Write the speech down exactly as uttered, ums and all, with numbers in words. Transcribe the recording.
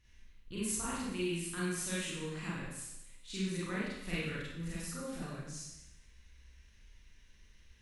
In spite of these unsociable habits, she was a great favourite with her schoolfellows.